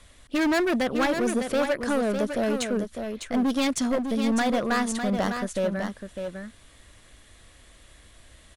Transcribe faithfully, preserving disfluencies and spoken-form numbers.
He remembered that he white remembered was the favorite color of the fairy truth, and began to hope that he might at last win back her favor.